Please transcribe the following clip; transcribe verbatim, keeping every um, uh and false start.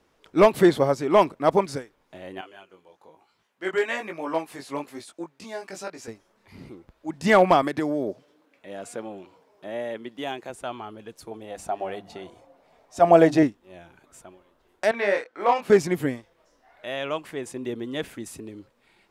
Long face wa hase long na pom say eh nyame adomboko bebre na ni mo long face long face odi ankasa de say odi an wo ma me de wo eh asemo eh me di ankasa ma me de to me Samuel J Samuel J yeah Samuel J ene long face ni free eh long face ndi me nya free sinim